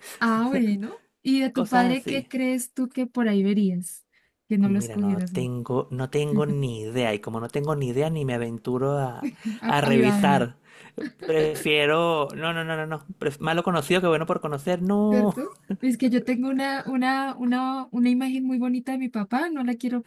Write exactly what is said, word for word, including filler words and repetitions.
Ah, bueno. ¿Y de tu Cosas padre qué así. crees tú que por ahí verías? Que no lo Mira, no escogieras más. tengo, no tengo ni idea. Y como no tengo ni idea, ni me aventuro a, A, a a indagar, revisar. Prefiero. No, no, no, no, no. Pref- Malo conocido que bueno por conocer. No. ¿cierto? Es que yo tengo una, una, una, una imagen muy bonita de mi papá, no la quiero